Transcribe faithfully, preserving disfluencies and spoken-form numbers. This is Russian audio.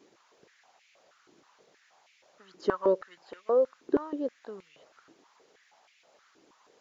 Ветерок, ветерок, дует, дует.